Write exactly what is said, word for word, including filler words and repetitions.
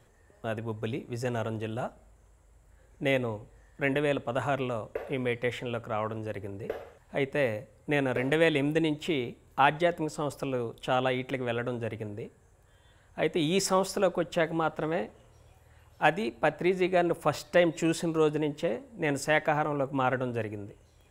నాది బొబ్బిలి, విజయనగరం జిల్లా. నేను రెండు వేల పదహారులో ఈ మెడిటేషన్లోకి రావడం జరిగింది. అయితే నేను రెండు వేల ఎనిమిది నుంచి ఆధ్యాత్మిక సంస్థలు చాలా వీటికి వెళ్ళడం జరిగింది. అయితే ఈ సంస్థలోకి వచ్చాక మాత్రమే, అది పత్రిజీ గారిని ఫస్ట్ టైం చూసిన రోజు నుంచే నేను శాకాహారంలోకి మారడం జరిగింది.